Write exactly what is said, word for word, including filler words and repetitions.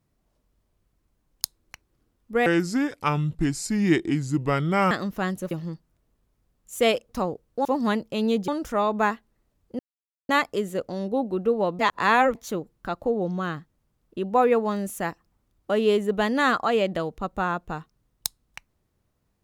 Brezi ampesi ye ezibana mfante ho. Se to wo hon enye ntroba na eze ongogodo wo ba archu kako wo mu a ibọwe wonsa oye ezibana oye daw papapa.